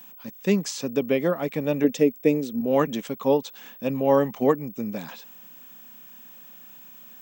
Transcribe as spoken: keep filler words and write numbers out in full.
"I think," said the beggar, "I can undertake things more difficult and more important than that."